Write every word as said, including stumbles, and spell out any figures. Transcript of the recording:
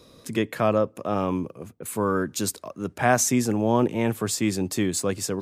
to get caught up um, for just the past season one and for season two. So like you said, we're